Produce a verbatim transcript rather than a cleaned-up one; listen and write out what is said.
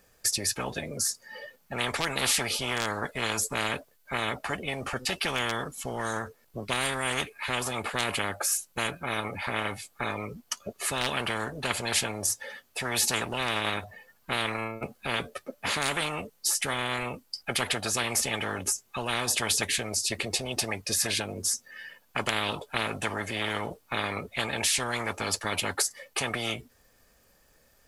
mixed-use buildings. And the important issue here is that uh, in particular for by-right housing projects that um, have um, fall under definitions through state law, um, uh, having strong objective design standards allows jurisdictions to continue to make decisions about uh, the review um, and ensuring that those projects can be